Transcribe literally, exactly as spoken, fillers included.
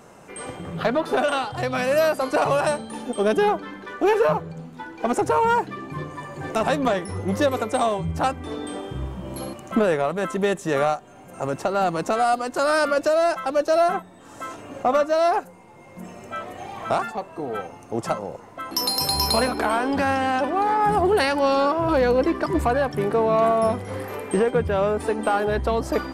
係木上啦，係咪咧？十七號咧？我緊張，我緊張，係咪十七號咧？但睇唔明，唔知係咪十七號？七咩嚟㗎？咩字咩字嚟㗎？係咪七啦？係咪七啦？係咪七啦？係咪七啦？係咪七啦？係咪七啦？嚇？七個喎，好七喎！我呢個揀嘅，哇，好靚喎，有嗰啲金粉喺入邊嘅喎，而且佢仲有聖誕嘅裝飾。